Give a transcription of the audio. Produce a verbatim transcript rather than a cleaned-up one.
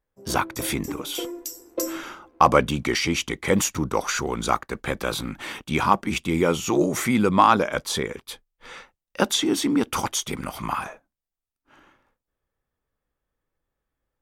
sagte Findus. »Aber die Geschichte kennst du doch schon«, sagte Pettersen. »Die hab ich dir ja so viele Male erzählt. Erzähl sie mir trotzdem noch mal.«